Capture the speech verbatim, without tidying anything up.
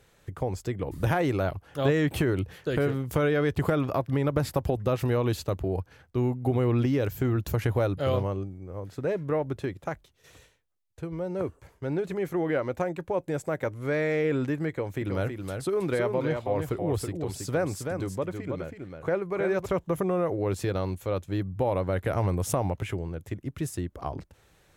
konstig LOL. Det här gillar jag. Ja. Det är ju kul. Är för, kul. För jag vet ju själv att mina bästa poddar som jag lyssnar på, då går man ju och ler fult för sig själv. Ja. När man, ja, så det är bra betyg. Tack. Tummen upp. Men nu till min fråga. Med tanke på att ni har snackat väldigt mycket om filmer, filmer så undrar jag så vad ni har, har för, för åsikt om svenskdubbade filmer. filmer. Själv började jag tröttna för några år sedan för att vi bara verkar använda samma personer till i princip allt.